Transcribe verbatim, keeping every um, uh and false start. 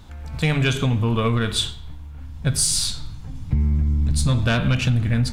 I think I'm just gonna build over it. It's it's not that much in the grand